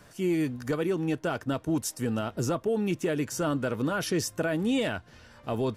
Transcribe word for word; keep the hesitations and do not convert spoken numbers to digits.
И говорил мне так напутственно: запомните, Александр, в нашей стране, а вот